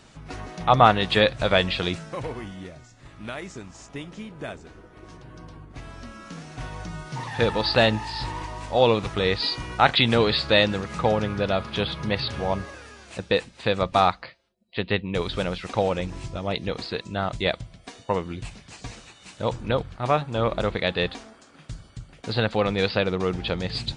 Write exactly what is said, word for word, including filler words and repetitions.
I manage it eventually. Oh yes, nice and stinky does it. Purple scents all over the place. I actually noticed there in the recording that I've just missed one a bit further back, which I didn't notice when I was recording. I might notice it now. Yep, probably. Oh, no, have I? No, I don't think I did. There's another one on the other side of the road which I missed.